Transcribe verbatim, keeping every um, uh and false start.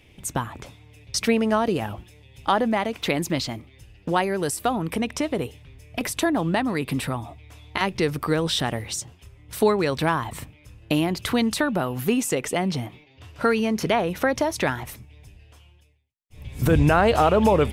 spot, streaming audio, automatic transmission, wireless phone connectivity, external memory control, active grille shutters, four-wheel drive, and twin-turbo V six engine. Hurry in today for a test drive. The Nye Automotive